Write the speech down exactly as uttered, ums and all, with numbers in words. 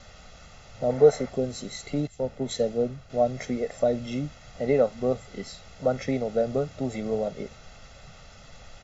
Number sequence is T four two seven one three eight five G and date of birth is thirteen November two zero one eight.